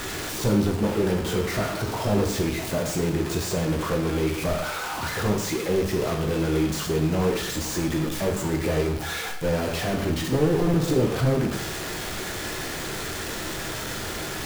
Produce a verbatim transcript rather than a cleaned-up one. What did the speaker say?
in terms of not being able to attract the quality that's needed to stay in the Premier League, but I can't see anything other than a Leeds win. Norwich conceding every game. They are championship. They're almost doing a pounding.